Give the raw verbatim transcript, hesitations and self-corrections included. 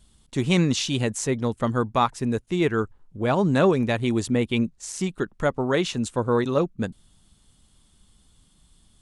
To him she had signaled from her box in the theater, well knowing that he was making secret preparations for her elopement.